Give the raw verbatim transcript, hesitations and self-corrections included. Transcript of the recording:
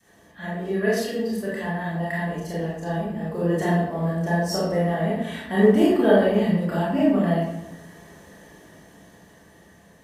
हामीले रेस्टुरेन्ट जस्तो खाना हामीलाई खान इच्छा लाग्छ है, कोही जानु पाउन जान सक्दैन है, हामी त्यही कुरालाई हामी घरमै बनाए